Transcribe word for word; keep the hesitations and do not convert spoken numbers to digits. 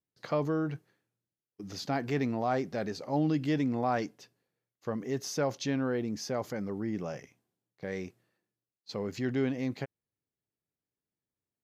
covered, that's not getting light, that is only getting light from its self-generating self and the relay. Okay, so if you're doing M K